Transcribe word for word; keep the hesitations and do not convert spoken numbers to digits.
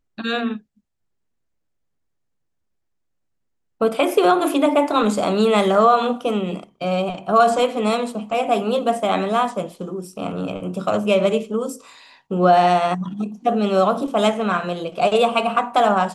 امم. وتحسي برضه في دكاترة مش أمينة، اللي هو ممكن آه هو شايف إن هي مش محتاجة تجميل بس هيعملها عشان الفلوس. يعني انتي خلاص جايبة لي فلوس وهكسب من وراكي، فلازم أعمل لك أي حاجة حتى لو